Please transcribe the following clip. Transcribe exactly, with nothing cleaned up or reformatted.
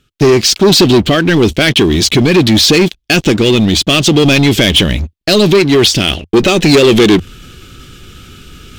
They exclusively partner with factories committed to safe, ethical, and responsible manufacturing. Elevate your style without the elevated